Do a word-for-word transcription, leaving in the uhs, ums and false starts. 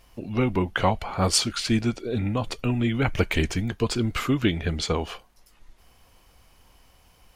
RoboCop has succeeded in not only replicating but improving himself.